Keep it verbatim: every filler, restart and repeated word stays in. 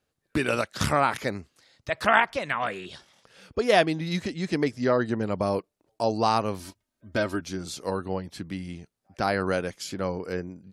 bit of the Kraken. The Kraken, oi. But yeah, I mean, you can you can make the argument about a lot of beverages are going to be diuretics, you know, and